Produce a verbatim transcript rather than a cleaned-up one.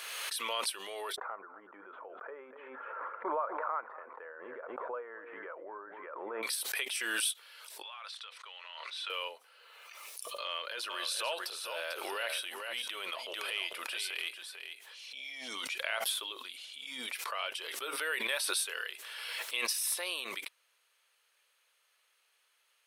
Six months or more, it's time to redo this whole page. A lot of content there. You got players, you got words, you got links, pictures, a lot of stuff going on. So uh, as, a uh, result as a result of that, of we're that, actually we're redoing the whole page, which is a, is a huge, absolutely huge project, but very necessary. Insane because